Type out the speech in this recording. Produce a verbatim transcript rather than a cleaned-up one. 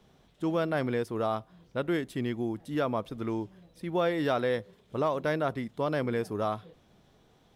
ကျိုးပန်းနိုင်မလဲဆိုတာလက်တွေ့အခြေအနေကိုကြည့်ရမှာဖြစ်တယ်လို့စီးပွားရေးအရာလဲဘလောက်အတိုင်းအတာထိသွားနိုင်မလဲဆိုတာ